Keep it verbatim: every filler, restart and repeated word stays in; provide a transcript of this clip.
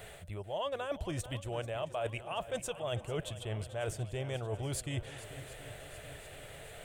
you along, and I'm pleased to be joined now by the offensive line coach at James Madison, Damian Wroblewski.